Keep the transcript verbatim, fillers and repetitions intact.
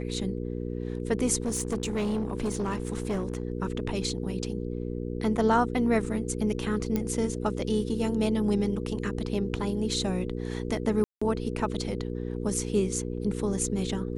for this was the dream of his life fulfilled after patient waiting, and the love and reverence in the countenances of the eager young men and women looking up at him plainly showed that the reward he coveted was his in fullest measure.